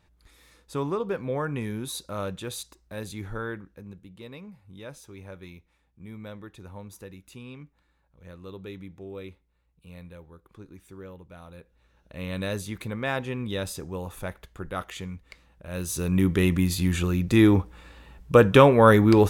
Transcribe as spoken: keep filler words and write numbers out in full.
So a little bit more news, uh, just as you heard in the beginning. Yes, we have a new member to the Homesteady team. We had a little baby boy, and uh, we're completely thrilled about it. And as you can imagine, yes, it will affect production, as uh, new babies usually do. But don't worry, we will